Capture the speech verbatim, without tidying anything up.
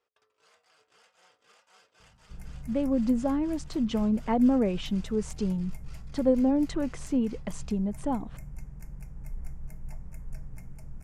They were desirous to join admiration to esteem, till they learned to exceed esteem itself.